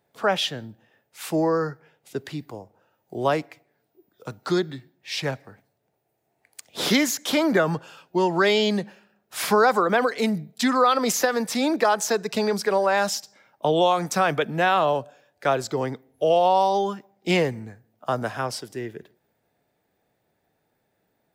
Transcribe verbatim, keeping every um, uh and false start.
oppression for the people, like a good shepherd. His kingdom will reign forever. Remember in Deuteronomy seventeen, God said the kingdom's going to last a long time, but now God is going all in on the house of David.